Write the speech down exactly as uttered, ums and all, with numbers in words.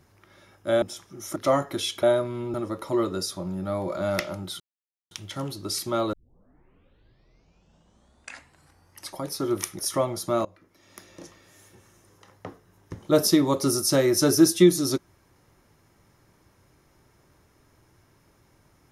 Uh, it's for darkish, um, kind of a colour, this one, you know, uh, and in terms of the smell, it's quite sort of strong smell. Let's see, what does it say? It says this juice is a